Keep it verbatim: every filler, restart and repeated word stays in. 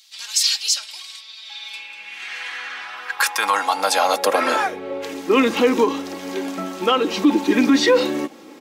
나랑 사귀자고? 그때 널 만나지 않았더라면 너는 살고 나는 죽어도 되는 것이야?